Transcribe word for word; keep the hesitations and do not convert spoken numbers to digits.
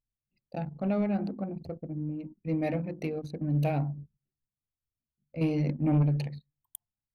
Estás colaborando con nuestro primi- primer objetivo segmentado. Eh, número tres.